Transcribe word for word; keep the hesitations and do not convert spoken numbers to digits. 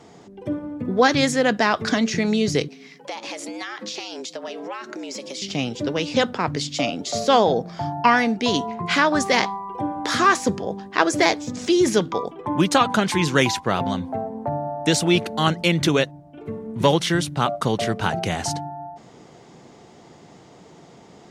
What is it about country music that has not changed the way rock music has changed, the way hip hop has changed, soul, R and B? How is that possible? How is that feasible? We talk country's race problem. This week on Into It, Vulture's Pop Culture Podcast.